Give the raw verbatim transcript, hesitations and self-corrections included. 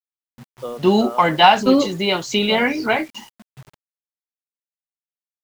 do or does, which is the auxiliary, right?